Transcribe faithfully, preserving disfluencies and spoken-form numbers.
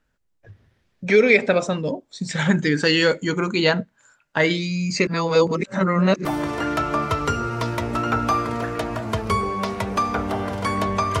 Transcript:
Yo creo que ya está pasando, sinceramente. O sea, yo, yo creo que ya hay ciertos humoristas neuronales